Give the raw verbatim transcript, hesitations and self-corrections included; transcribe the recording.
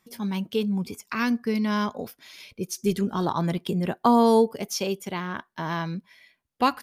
van mijn kind moet dit aankunnen of dit, dit doen alle andere kinderen ook, et cetera. Um, pak